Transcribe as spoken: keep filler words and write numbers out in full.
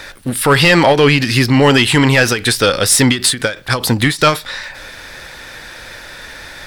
For him, although he he's more than a human, he has like just a, a symbiote suit that helps him do stuff.